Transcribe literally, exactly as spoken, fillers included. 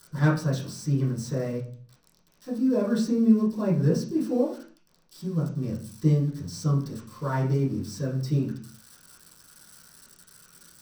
Perhaps I shall see him and say, "Have you ever seen me look like this before?" He left me a thin, consumptive crybaby of seventeen.